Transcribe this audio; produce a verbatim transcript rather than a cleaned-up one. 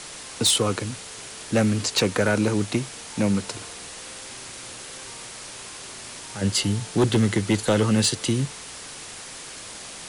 እሷ ግን ለምን ትቸገራለህ ውዴ ነው የምትለው አንቺ ውድ ምግብ ቤት ካልሆነ ስትይ